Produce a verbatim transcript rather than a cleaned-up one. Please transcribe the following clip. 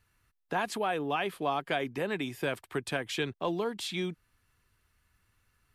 That's why LifeLock Identity Theft Protection alerts you